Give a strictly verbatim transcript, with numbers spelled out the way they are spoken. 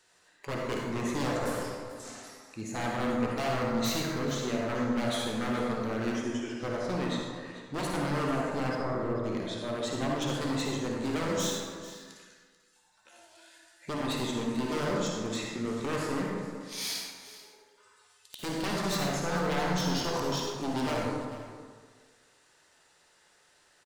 porque decía Job, quizá habrán pecado mis hijos y habrán blasfemado contra Dios en sus corazones. De esta manera hacía todos los días. Ahora, si vamos a Génesis veintidós, Génesis veintidós, versículo trece, entonces alzó Abraham sus ojos y miró,